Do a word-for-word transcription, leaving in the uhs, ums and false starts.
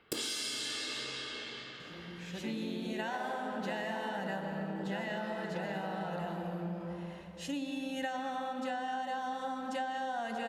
Shri Ram Jaya Ram Jaya Jaya Ram Shri Ram Jaya Ram Jaya Jaya